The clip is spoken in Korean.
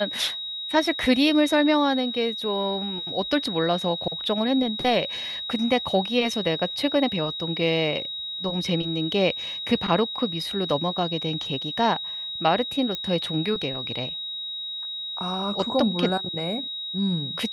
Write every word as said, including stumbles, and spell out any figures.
사실 그림을 설명하는 게 좀 어떨지 몰라서 걱정을 했는데, 근데 거기에서 내가 최근에 배웠던 게 너무 재밌는 게 그 바로크 미술로 넘어가게 된 계기가 마르틴 루터의 종교개혁이래. 아, 그건 어떻게 몰랐네. 음. 그